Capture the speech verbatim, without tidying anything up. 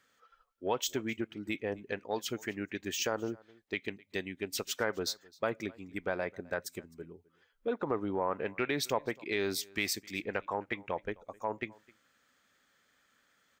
Watch the video till the end, and also if you're new to this channel, they can, then you can subscribe us by clicking the bell icon that's given below. Welcome everyone, and today's topic is basically an accounting topic. Accounting